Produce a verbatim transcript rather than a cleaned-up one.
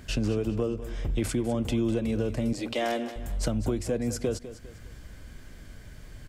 is available. If you want to use any other things, you can. Some quick settings.